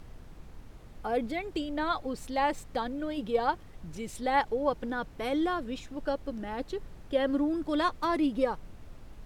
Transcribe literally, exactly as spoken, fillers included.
Argentina उसलै सटन्न होई गेआ जिसलै ओह् अपना पैह्ला विश्व कप मैच कैमरून कोला हारी गेआ।